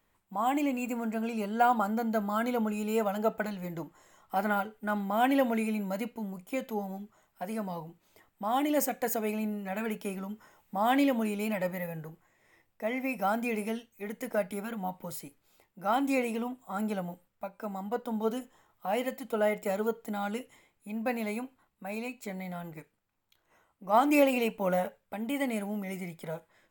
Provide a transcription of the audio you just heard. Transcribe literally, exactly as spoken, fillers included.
மாநில நீதிமன்றங்களில் எல்லாம் அந்தந்த மாநில மொழியிலேயே வழங்கப்படல் வேண்டும். அதனால் நம் மாநில மொழிகளின் மதிப்பும் முக்கியத்துவமும் அதிகமாகும். மாநில சட்டசபைகளின் நடவடிக்கைகளும் மாநில மொழியிலே நடைபெற வேண்டும். கல்வி காந்தியடிகள் எடுத்துக்காட்டியவர் மாப்போசி. காந்தியடிகளும் ஆங்கிலமும் பக்கம் ஐம்பத்தொம்போது ஆயிரத்தி தொள்ளாயிரத்தி அறுபத்தி நாலு இன்ப நிலையம் மயிலை சென்னை நான்கு. காந்தியடிகளைப் போல பண்டித நேருவும் எழுதியிருக்கிறார்.